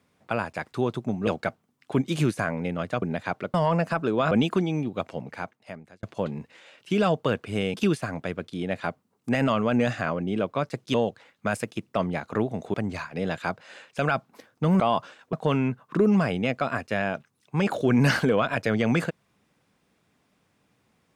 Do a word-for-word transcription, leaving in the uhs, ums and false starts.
ประหลาดจากทั่วทุกมุมโลกกับคุณอีคิวซังเนี่ยน้อยเจ้าบุญนะครับแล้วน้องนะครับหรือว่าวันนี้คุณยังอยู่กับผมครับแฮมทัชพลที่เราเปิดเพลงคิวซังไปเมื่อกี้นะครับแน่นอนว่าเนื้อหาวันนี้เราก็จะเกี่ยวมาสะกิดต่อมอยากรู้ของคุณปัญญานี่แหละครับสำหรับน้องก็บางคนรุ่นใหม่เนี่ยก็อาจจะไม่คุ้นนะหรือว่าอาจจะยังไม่เคย